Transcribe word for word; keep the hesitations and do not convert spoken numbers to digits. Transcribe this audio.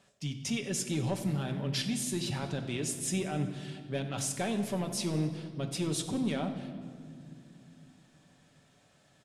die T S G Hoffenheim und schließt sich Hertha B S C an, während nach Sky-Informationen Matheus Cunha